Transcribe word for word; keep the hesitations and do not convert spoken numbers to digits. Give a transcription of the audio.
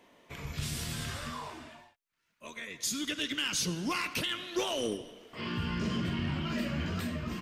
続けていきます。 Rock and roll。